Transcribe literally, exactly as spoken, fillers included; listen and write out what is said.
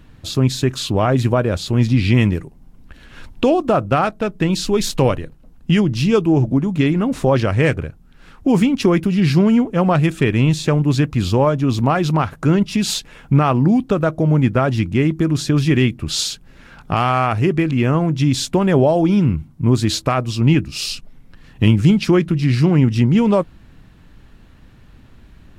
variações sexuais e variações de gênero. Toda data tem sua história, e o Dia do Orgulho Gay não foge à regra. O vinte e oito de junho é uma referência a um dos episódios mais marcantes na luta da comunidade gay pelos seus direitos, a rebelião de Stonewall Inn, nos Estados Unidos. Em vinte e oito de junho de mil novecentos